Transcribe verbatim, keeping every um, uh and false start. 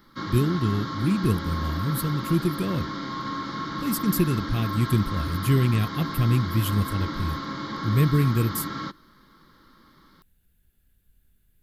build or rebuild their lives on the truth of God. Please consider the part you can play during our upcoming Vision-a-thon appeal, remembering that it's